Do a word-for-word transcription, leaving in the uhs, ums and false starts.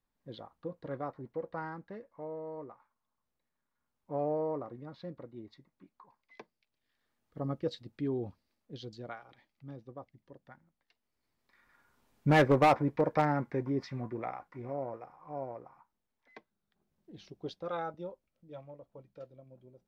esatto, tre watt di portante, oh là, oh là, arriviamo sempre a dieci di picco, però a me piace di più esagerare, mezzo watt di portante, mezzo watt di portante, dieci modulati, oh là, oh là. E su questa radio abbiamo la qualità della modulazione.